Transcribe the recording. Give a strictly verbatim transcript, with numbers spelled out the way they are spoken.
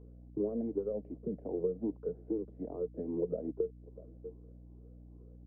Oamenii deja au citit, au văzut că sunt și alte modalități.